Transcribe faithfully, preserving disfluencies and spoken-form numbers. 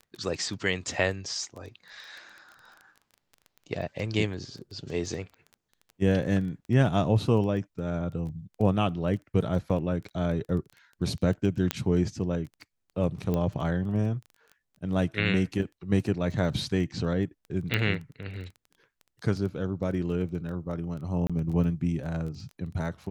It was like super intense. Like, yeah, Endgame is, is amazing. Yeah, and yeah, I also like that. Um, well, not liked, but I felt like I uh, respected their choice to like um kill off Iron Man, and like mm. make it make it like have stakes, right? And, mm-hmm, mm-hmm. Because if everybody lived and everybody went home, it wouldn't be as impactful